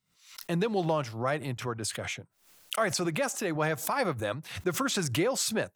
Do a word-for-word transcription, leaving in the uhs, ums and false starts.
And then we'll launch right into our discussion. All right, so the guests today, we'll have five of them. The first is Gail Smith.